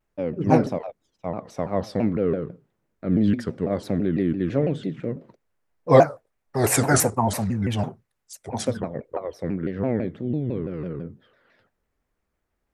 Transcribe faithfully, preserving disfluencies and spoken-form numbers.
Euh, du moins, ça, ça, ça rassemble, euh, la musique, ça peut rassembler les, les gens aussi, tu vois. Ouais, ouais, c'est vrai, ça peut ensemble les gens. C'est pour ça Ça, que. ça, ça rassemble les gens et tout. euh,